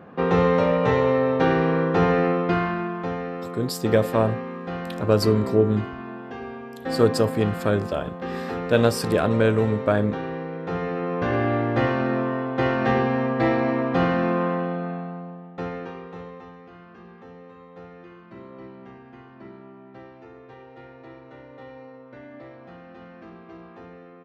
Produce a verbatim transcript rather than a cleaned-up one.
Auch günstiger fahren, aber so im Groben soll es auf jeden Fall sein. Dann hast du die Anmeldung beim